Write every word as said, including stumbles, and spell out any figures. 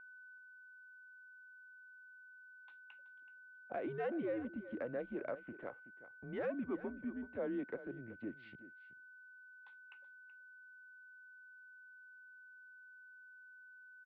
A ina Niamey take a nahiyar Afirka? Niamey babban birnin tarayyar ƙasar Nijar ce.